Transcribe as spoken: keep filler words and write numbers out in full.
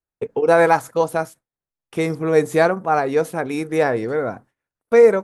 una de las cosas que influenciaron para yo salir de ahí, ¿verdad? Pero